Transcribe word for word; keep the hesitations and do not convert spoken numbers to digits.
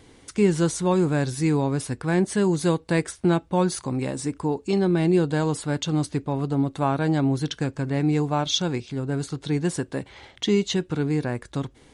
je za svoju verziju ove sekvence uzeo tekst na poljskom jeziku i namenio delo svečanosti povodom otvaranja Muzičke akademije u Varšavi hiljadu devetsto tridesete. čiji će prvi rektor